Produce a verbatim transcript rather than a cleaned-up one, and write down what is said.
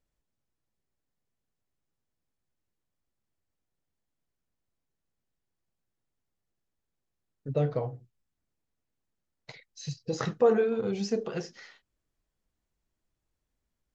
D'accord. Ce ce serait pas le, je sais pas.